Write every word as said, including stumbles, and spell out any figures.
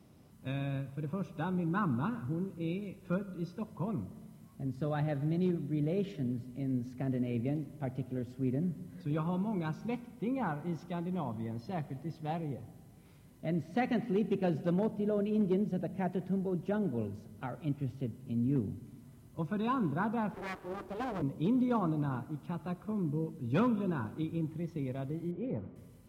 Uh, för det första, min mamma, hon är född i Stockholm. And so I have many relations in Scandinavia, in particular Sweden. Så jag har många släktingar i Skandinavien, särskilt i Sverige. And secondly, because the Motilone Indians of the Catatumbo jungles are interested in you. Och för det andra, därför att Motilone indianerna i Catatumbo djunglerna är intresserade i er.